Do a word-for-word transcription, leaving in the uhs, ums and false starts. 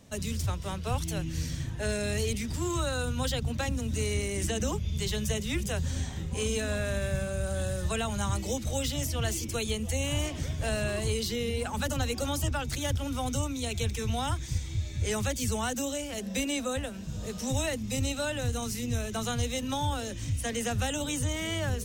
adultes, enfin peu importe. Euh, et du coup, euh, moi j'accompagne donc des ados, des jeunes adultes. Et euh, voilà, on a un gros projet sur la citoyenneté. Euh, et j'ai, en fait, on avait commencé par le triathlon de Vendôme il y a quelques mois. Et en fait, ils ont adoré être bénévoles. Et pour eux, être bénévoles dans une, dans un événement, ça les a valorisés.